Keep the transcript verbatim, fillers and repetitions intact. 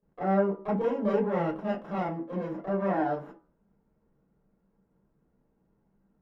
Uh, a day laborer can't come in his overalls